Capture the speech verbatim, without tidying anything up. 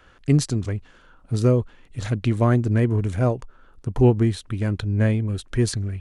Instantly, as though it had divined the neighbourhood of help, the poor beast began to neigh most piercingly.